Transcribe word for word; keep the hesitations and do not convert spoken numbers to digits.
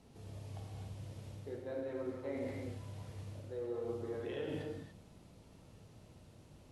Because then they will think they will be